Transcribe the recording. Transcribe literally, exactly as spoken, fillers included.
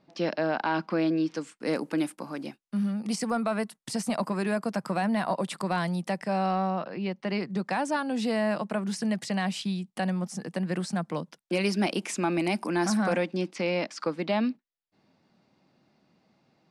a kojení, to je úplně v pohodě. Když se budeme bavit přesně o covidu jako takovém, ne o očkování, tak je tedy dokázáno, že opravdu se nepřenáší ta nemoc, ten virus na plod? Měli jsme x maminek u nás Aha. v porodnici s covidem.